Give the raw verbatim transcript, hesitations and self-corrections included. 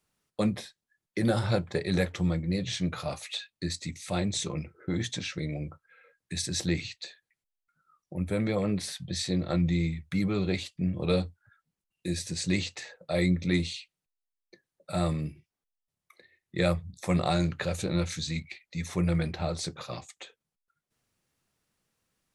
Und innerhalb der elektromagnetischen Kraft ist die feinste und höchste Schwingung, ist das Licht. Und wenn wir uns ein bisschen an die Bibel richten, oder ist das Licht eigentlich ähm, ja, von allen Kräften in der Physik die fundamentalste Kraft.